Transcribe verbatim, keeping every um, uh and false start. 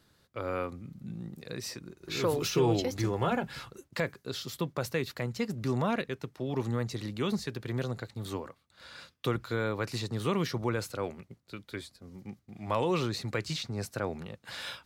э, шоу, шоу Билла Мара. Как, чтобы поставить в контекст, Билл Мар – это по уровню антирелигиозности, это примерно как Невзоров. Только, в отличие от Невзорова, еще более остроумный. То, то есть моложе, симпатичнее, остроумнее.